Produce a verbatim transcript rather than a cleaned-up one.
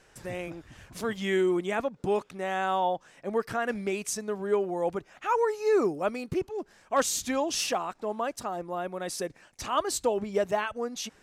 thing for you, and you have a book now, and we're kind of mates in the real world. But how are you? I mean, people are still shocked on my timeline when I said Thomas Dolby. Yeah, that one. She